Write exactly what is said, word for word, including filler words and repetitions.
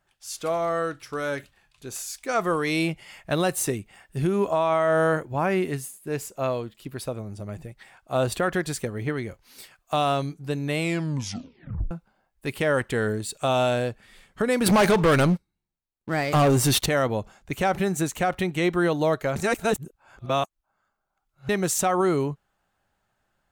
Star Trek Discovery. And let's see, who are, why is this? Oh, Kiefer Sutherland's on my thing. Uh, Star Trek Discovery. Here we go. Um, the names, the characters. Uh, her name is Michael Burnham. Right. Oh, this is terrible. The captain's is Captain Gabriel Lorca. His name is Saru.